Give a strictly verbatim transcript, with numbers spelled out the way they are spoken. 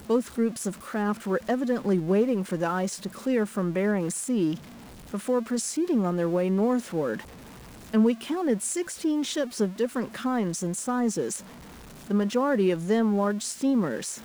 Both groups of craft were evidently waiting for the ice to clear from Bering Sea before proceeding on their way northward, and we counted sixteen ships of different kinds and sizes, the majority of them large steamers.